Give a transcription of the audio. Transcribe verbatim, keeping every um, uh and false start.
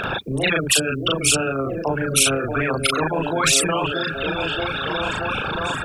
Nie wiem, czy dobrze powiem, że wyjątkowo głośno.